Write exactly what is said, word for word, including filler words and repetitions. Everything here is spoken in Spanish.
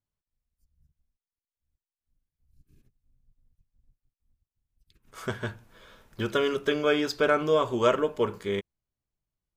Yo también lo tengo ahí esperando a jugarlo porque